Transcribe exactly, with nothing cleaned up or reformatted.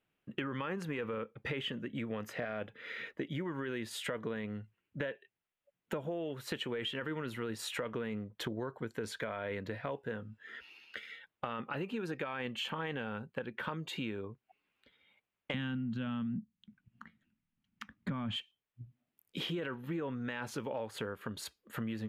It reminds me of a, a patient that you once had, that you were really struggling, that the whole situation, everyone was really struggling to work with this guy and to help him. Um, I think he was a guy in China that had come to you, and um, gosh, he had a real massive ulcer from from using